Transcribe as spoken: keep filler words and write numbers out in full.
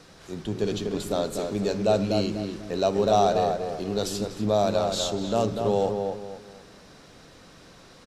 in tutte le circostanze, quindi andare lì e lavorare in una settimana su un altro